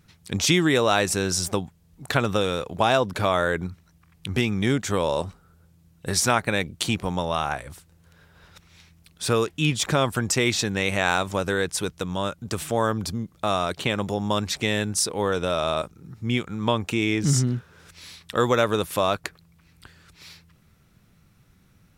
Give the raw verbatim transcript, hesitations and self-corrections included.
And she realizes is the kind of the wild card, being neutral, is not going to keep him alive. So each confrontation they have, whether it's with the mon- deformed uh, cannibal munchkins or the mutant monkeys mm-hmm. or whatever the fuck,